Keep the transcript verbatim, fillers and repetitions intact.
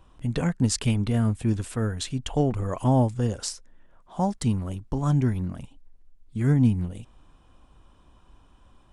and darkness came down through the firs, he told her all this, haltingly, blunderingly, yearningly.